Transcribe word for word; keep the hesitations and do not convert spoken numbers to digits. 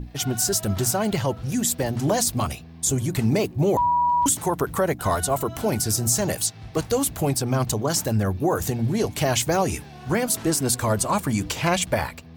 management system designed to help you spend less money so you can make more. Most corporate credit cards offer points as incentives, but those points amount to less than their worth in real cash value. Ramps business cards offer you cash back